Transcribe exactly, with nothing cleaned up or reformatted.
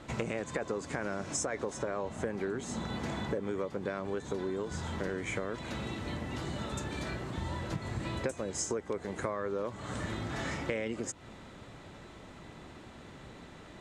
And it's got those kind of cycle style fenders that move up and down with the wheels. Very sharp. Definitely a slick looking car though. And you can